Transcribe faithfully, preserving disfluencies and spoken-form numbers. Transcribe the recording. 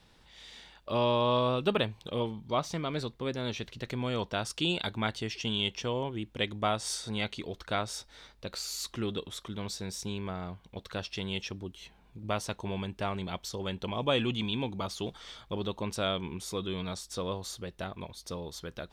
Uh, dobre, uh, vlastne máme zodpovedané všetky také moje otázky. Ak máte ešte niečo, vy pre Gbas nejaký odkaz, tak s, kľud, s kľudom sem s ním a odkážte niečo buď Gbas ako momentálnym absolventom, alebo aj ľudí mimo Gbasu, lebo dokonca sledujú nás z celého sveta, no z celého sveta,